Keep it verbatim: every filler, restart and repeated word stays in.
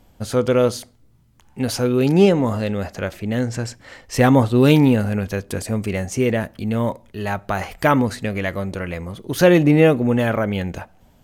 nosotros nos adueñemos de nuestras finanzas, seamos dueños de nuestra situación financiera y no la padezcamos, sino que la controlemos. Usar el dinero como una herramienta.